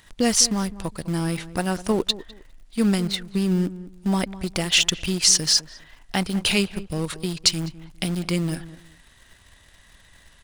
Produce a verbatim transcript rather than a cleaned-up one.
Bless my pocket-knife, but I thought you meant we m might be dashed to pieces and incapable of eating any dinner.